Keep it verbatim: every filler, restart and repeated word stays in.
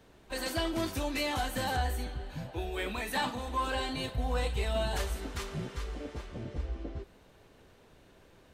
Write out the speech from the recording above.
Pesa zangu tumie wazazi, uwe mwenzangu bora ni kuweke wazi.